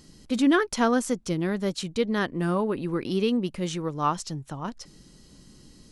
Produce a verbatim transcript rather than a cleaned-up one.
Did you not tell us at dinner that you did not know what you were eating because you were lost in thought?